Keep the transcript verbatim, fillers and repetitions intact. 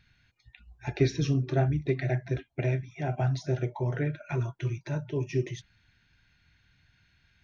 Aquest és un tràmit de caràcter previ abans de recórrer a l'autoritat o jurisdicció.